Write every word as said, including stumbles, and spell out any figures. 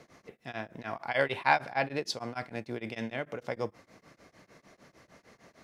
Uh, now I already have added it, so I'm not going to do it again there, but if I go